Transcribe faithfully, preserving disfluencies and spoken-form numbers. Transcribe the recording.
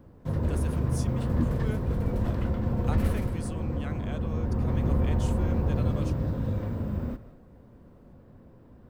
dass der Film ziemlich cool anfängt wie so ein Young Adult Coming-of-Age-Film, der dann aber